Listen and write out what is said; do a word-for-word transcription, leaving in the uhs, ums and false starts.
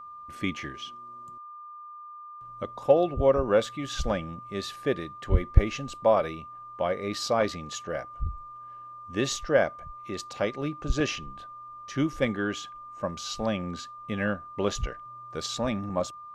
Features. A cold water rescue sling is fitted to a patient's body by a sizing strap. This strap is tightly positioned two fingers from sling's inner blister. The sling must